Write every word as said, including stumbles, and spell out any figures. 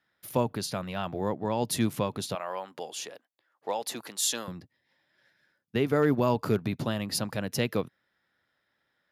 focused on the onboard. We're, we're all too focused on our own bullshit. We're all too consumed. They very well could be planning some kind of takeover.